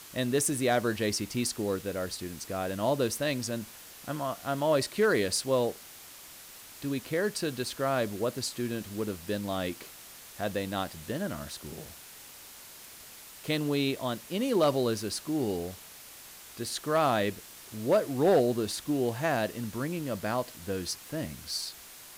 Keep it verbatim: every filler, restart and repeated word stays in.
And this is the average A C T score that our students got and all those things. And I'm, I'm always curious, well, do we care to describe what the student would have been like had they not been in our school? Can we, on any level as a school, describe what role the school had in bringing about those things?